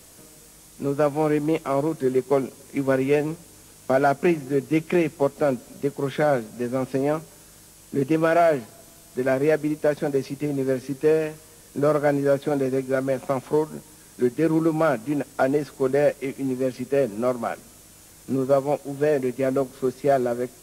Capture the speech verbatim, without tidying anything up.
Nous avons remis en route l'école ivoirienne par la prise de décrets portant décrochage des enseignants, le démarrage de la réhabilitation des cités universitaires, l'organisation des examens sans fraude, le déroulement d'une année scolaire et universitaire normale. Nous avons ouvert le dialogue social avec